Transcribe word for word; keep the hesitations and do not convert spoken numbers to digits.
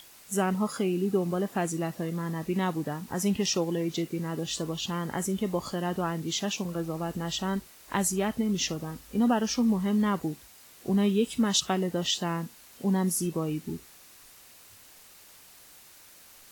زنها خیلی دنبال فضیلت‌های معنوی نبودن، از اینکه شغلای جدی نداشته باشن، از اینکه با خرد و اندیشه‌شون قضاوت نشن، اذیت نمی‌شدن. اینا براشون مهم نبود. اونا یک مشغله داشتن، اونم زیبایی بود.